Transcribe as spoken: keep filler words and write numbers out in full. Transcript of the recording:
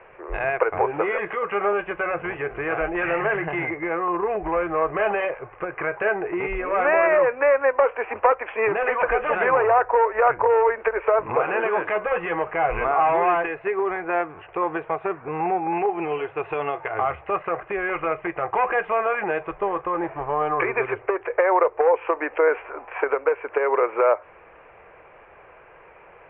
Nie, ključno da ćete nas vidjeti. Jedan, jedan veliki ruglo, jedno od mene, kreten i... Ovaj ne, moj... ne, ne, baš ste simpatični. Ne, nego kad dođemo. Bila jako, jako interesantno. Ma ne, nego kad dođemo, kažem. Ma, a ovaj... budite sigurni da što bismo sve muvnuli što se ono kaže. A što sam htio još da vas pitam? Kolika je članarina? Eto, to, to nismo pomenuli. trideset pet eura po osobi, to je sedamdeset eura za...